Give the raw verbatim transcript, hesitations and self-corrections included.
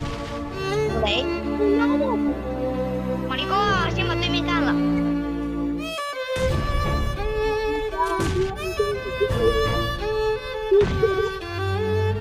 喂，马里哥先把对面干了。